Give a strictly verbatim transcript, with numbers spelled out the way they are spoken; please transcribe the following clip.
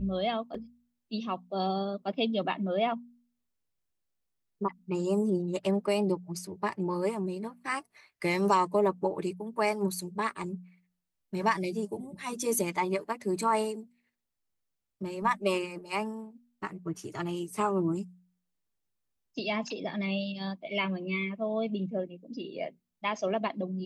mới không? Có đi học uh, có thêm nhiều bạn mới không? Bạn này em thì em quen được một số bạn mới ở mấy nước khác. Cái em vào câu lạc bộ thì cũng quen một số bạn. Mấy bạn đấy thì cũng hay chia sẻ tài liệu các thứ cho em. Mấy bạn bè, mấy anh bạn của chị dạo này sao rồi? Chị à, chị dạo này uh, tại làm ở nhà thôi, bình thường thì cũng chỉ uh, đa số là bạn đồng nghiệp